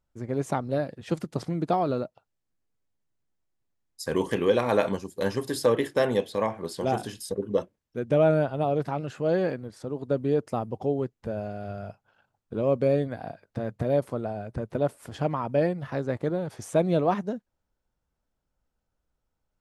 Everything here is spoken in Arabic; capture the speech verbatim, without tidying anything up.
اذا كان لسه عاملاه، شفت التصميم بتاعه ولا لا؟ صاروخ الولعة؟ لا ما شفت، انا شفتش صواريخ تانية بصراحة، بس ما لا، شفتش الصاروخ ده. ده, ده بقى انا أنا قريت عنه شويه، ان الصاروخ ده بيطلع بقوه آه، اللي هو باين آه، تلات آلاف ولا تلات آلاف شمعة، باين حاجه زي كده في الثانيه الواحده.